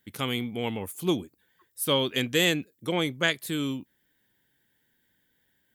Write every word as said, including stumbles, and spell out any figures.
becoming more and more fluid. So, and then going back to